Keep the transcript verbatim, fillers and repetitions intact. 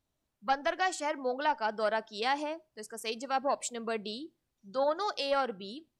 बंदरगाह शहर मोंगला का दौरा किया है? तो इसका सही जवाब है ऑप्शन नंबर डी, दोनों ए और बी